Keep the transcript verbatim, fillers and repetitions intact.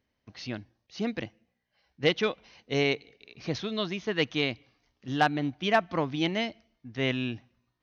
destrucción, siempre. De hecho, eh, Jesús nos dice de que la mentira proviene del